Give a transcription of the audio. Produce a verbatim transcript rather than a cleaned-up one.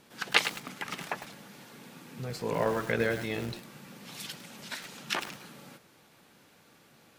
Nice little artwork right there at the end.